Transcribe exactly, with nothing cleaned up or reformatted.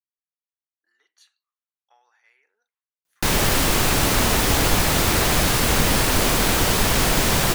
Lit all hail.